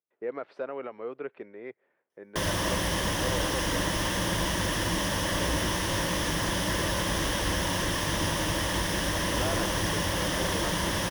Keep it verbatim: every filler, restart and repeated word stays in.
يا اما في ثانوي لما يدرك ان ايه ان